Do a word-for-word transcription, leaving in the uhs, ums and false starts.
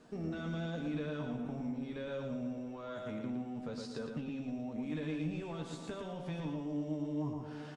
إنما إلهكم إله واحد فاستقيموا إليه واستغفروه